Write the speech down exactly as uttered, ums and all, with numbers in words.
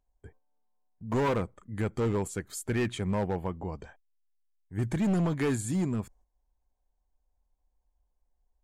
Город готовился к встрече Нового года. Витрины магазинов,